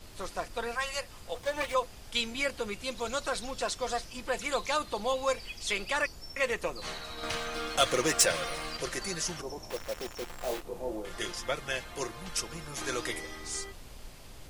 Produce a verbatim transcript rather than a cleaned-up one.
Estos tractores Ryder, o como yo, que invierto mi tiempo en otras muchas cosas y prefiero que Automower se encargue de todo. Aprovecha ahora, porque tienes un robot con Automower de Husqvarna por mucho menos de lo que crees.